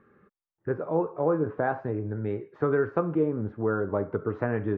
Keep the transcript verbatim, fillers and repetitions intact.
That's always been fascinating to me. So there are some games where like the percentages